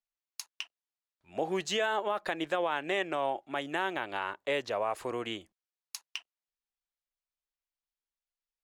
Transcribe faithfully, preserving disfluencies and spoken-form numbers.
Mũhunjia wa kanitha wa Neno Maina Ng'ang'a e nja wa bũrũri.